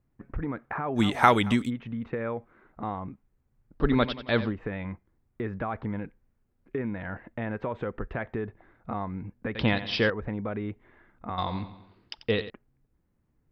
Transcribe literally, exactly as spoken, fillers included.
pretty much how we how we do each detail, um, pretty much everything is documented in there, and it's also protected. Um, they can't share it with anybody. Um, it